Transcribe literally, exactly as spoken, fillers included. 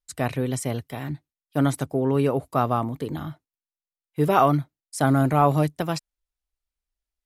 kärryillä selkään, jonosta kuului jo uhkaavaa mutinaa. Hyvä on, sanoin rauhoittavasti.